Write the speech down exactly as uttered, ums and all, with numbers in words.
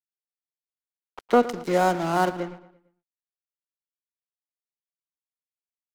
кто-то Диана Арбин.